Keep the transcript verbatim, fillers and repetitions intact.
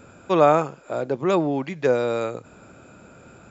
lah uh, the fellow who did the